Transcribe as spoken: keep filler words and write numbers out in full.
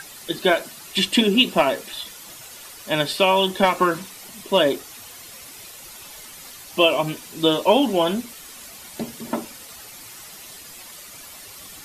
it's got just two heat pipes and a solid copper plate. But on the old one,